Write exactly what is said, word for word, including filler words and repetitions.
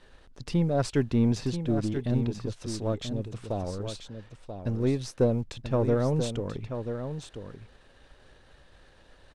The tea master deems his duty ended with the selection of the flowers, and leaves them to tell their own story.